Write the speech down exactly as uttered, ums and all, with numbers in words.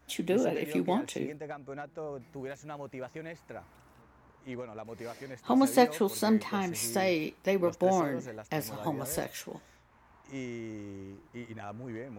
you do it if you want to. Homosexuals sometimes say they were born as a homosexual.